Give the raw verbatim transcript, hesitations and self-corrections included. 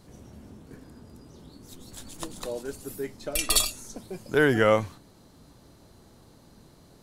We'll call this the Big Chungus. There you go.